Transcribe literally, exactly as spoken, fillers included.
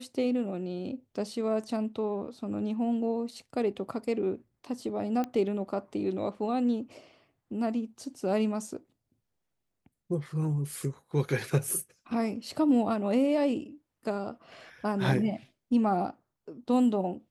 しているのに、私はちゃんとその日本語をしっかりと書ける立場になっているのかっていうのは不安になりつつあります。の不安はすごくわかります。はい。しかも、あの、エーアイ が、あのはい。ね、今、どんどん